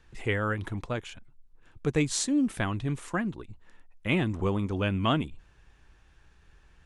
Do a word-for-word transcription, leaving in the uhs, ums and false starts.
hair and complexion, but they soon found him friendly and willing to lend money.